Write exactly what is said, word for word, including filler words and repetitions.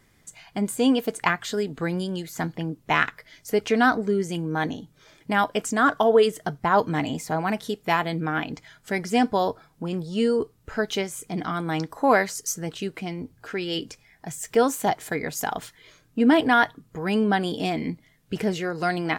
and seeing if it's actually bringing you something back so that you're not losing money. Now, it's not always about money, so I want to keep that in mind. For example, when you purchase an online course so that you can create a skill set for yourself, you might not bring money in because you're learning that